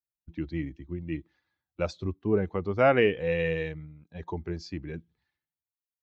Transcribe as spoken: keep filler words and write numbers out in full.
utility, quindi la struttura in quanto tale è, è comprensibile.